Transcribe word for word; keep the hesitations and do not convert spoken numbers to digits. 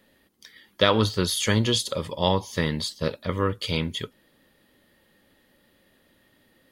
That was the strangest of all things that ever came to